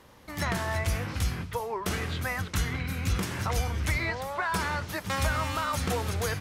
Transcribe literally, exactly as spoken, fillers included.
Nice for a rich man's greed. I wouldn't be surprised if I found my woman with